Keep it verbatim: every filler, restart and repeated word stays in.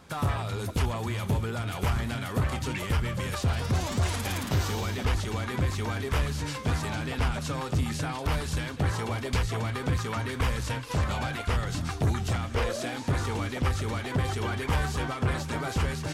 Two a we a bubble and a wine and a rock it to the heavy baseline. You are the best, you are the best, you are the best. Best in the north, south, east and west. Empress, you are the best, you are the best, you are the best. Nobody curse, good job bless. Empress, you are the best, you are the best, you are the best. Never bless, never stress.